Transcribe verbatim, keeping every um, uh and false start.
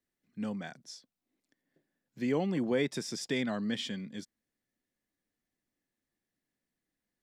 nomads. The only way to sustain our mission is